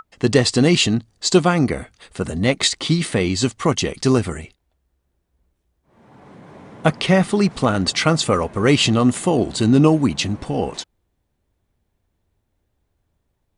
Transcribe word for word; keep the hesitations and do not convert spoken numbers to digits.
The destination, Stavanger, for the next key phase of project delivery. A carefully planned transfer operation unfolds in the Norwegian port.